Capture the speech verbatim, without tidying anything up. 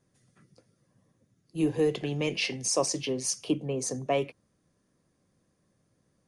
You heard me mention sausages, kidneys and bacon.